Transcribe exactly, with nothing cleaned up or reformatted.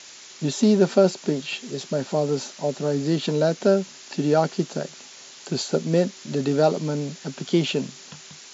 You see, the first page is my father's authorization letter to the architect to submit the development application.